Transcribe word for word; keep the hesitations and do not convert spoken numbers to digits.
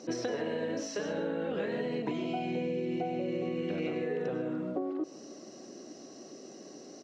serait bien.